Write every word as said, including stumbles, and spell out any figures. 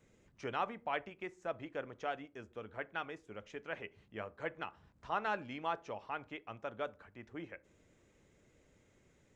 चुनावी पार्टी के सभी कर्मचारी इस दुर्घटना में सुरक्षित रहे। यह घटना थाना लीमा चौहान के अंतर्गत घटित हुई है।